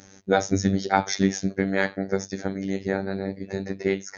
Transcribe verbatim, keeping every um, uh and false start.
Lassen Sie mich abschließend bemerken, dass die Familie hier an einer Identitätskrise